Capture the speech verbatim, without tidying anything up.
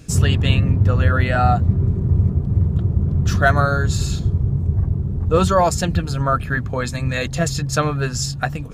sleeping, deliria, tremors. Those are all symptoms of mercury poisoning. They tested some of his, I think,